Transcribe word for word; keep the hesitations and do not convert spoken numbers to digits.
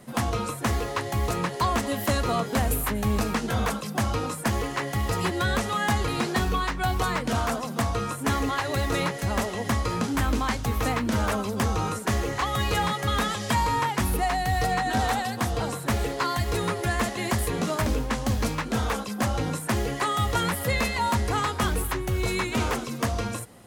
for sale. All the favor, blessing, not for sale. Emmanuel, now my provider, now my way maker, now my defender. On your mark, are you ready to go? Not for sale. Come and see, oh, come and see.